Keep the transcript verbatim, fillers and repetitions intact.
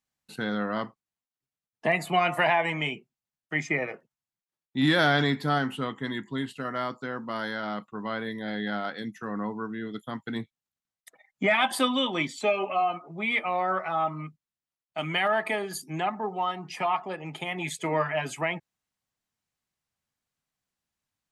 Say that, Rob. Thanks, Juan, for having me. Appreciate it. Yeah, anytime. So can you please start out there by uh, providing a uh, intro and overview of the company? Yeah, absolutely. So um, we are um, America's number one chocolate and candy store, as ranked